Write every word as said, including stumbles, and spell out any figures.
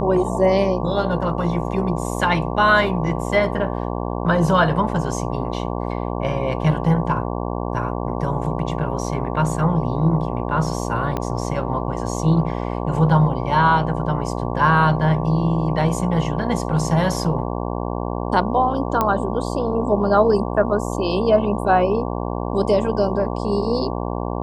Pois é. Mano, aquela coisa de filme de sci-fi, etcétera. Mas olha, vamos fazer o seguinte. É, quero tentar, tá? Então vou pedir pra você me passar um link, me passa o site, não sei, alguma coisa assim. Eu vou dar uma olhada, vou dar uma estudada e daí você me ajuda nesse processo? Tá bom, então, ajudo sim. Vou mandar o link pra você e a gente vai. Vou te ajudando aqui